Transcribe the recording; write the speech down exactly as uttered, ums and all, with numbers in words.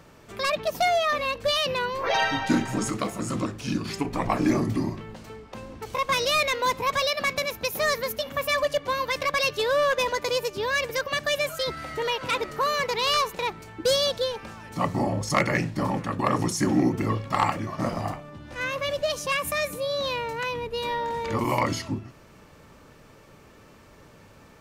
Claro que sou eu, né, Gwennon? O que é que você tá fazendo aqui? Eu estou trabalhando. Tá trabalhando, amor? Trabalhando, matando as pessoas? Você tem que fazer algo de bom. Vai trabalhar de Uber, motorista de ônibus, alguma coisa assim. No mercado Condor, Extra, Big. Tá bom, sai daí então, que agora você é Uber, otário. Ai, vai me deixar sozinha. Ai, meu Deus. É lógico.